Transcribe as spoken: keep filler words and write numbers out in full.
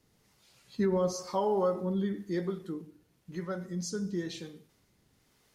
He was, however, only able to give an instantiation.